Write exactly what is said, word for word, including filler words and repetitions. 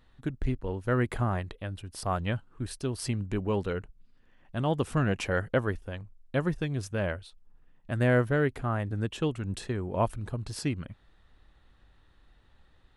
"Good people, very kind," answered Sonia, who still seemed bewildered. "And all the furniture, everything, everything is theirs. And they are very kind, and the children, too, often come to see me."